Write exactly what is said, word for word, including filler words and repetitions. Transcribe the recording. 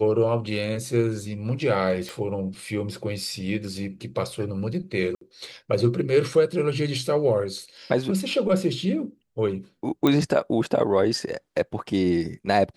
Foram audiências e mundiais, foram filmes conhecidos e que passou no mundo inteiro. Mas o primeiro foi a trilogia de Star Wars. Mas o, Você chegou a assistir? Oi. o, os Star, o Star Wars é, é porque na época